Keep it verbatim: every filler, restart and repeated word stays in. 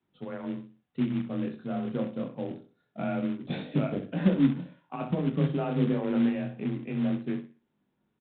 away on T V pundits because I have a job to uphold. Um, but I'd probably push Nigel a bit on Lamia in, in them too.